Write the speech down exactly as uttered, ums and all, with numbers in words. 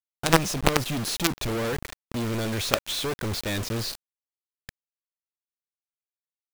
I didn't suppose you'd stoop to work, even under such circumstances.